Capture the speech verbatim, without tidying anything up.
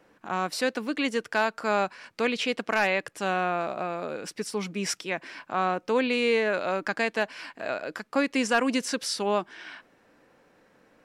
Все это выглядит как то ли чей-то проект спецслужбистский, то ли какая-то, какое-то из орудий ЦИПСО.